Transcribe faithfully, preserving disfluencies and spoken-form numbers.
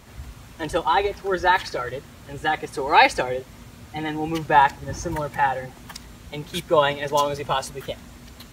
until I get to where Zach started, and Zach gets to where I started, and then we'll move back in a similar pattern and keep going as long as we possibly can.